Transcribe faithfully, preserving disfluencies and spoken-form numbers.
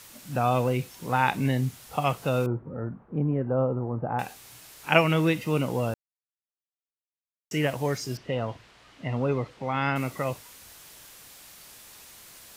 Dolly, Lightning, Paco, or any of the other ones. I I don't know which one it was. See that horse's tail, and we were flying across